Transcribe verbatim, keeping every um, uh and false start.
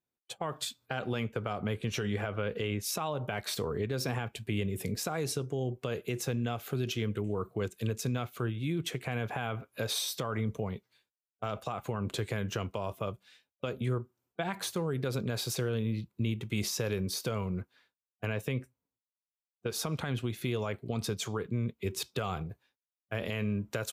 talked at length about making sure you have a, a solid backstory. It doesn't have to be anything sizable, but it's enough for the G M to work with, and it's enough for you to kind of have a starting point, uh, platform to kind of jump off of. But your backstory doesn't necessarily need to be set in stone. And I think that sometimes we feel like once it's written, it's done. And that's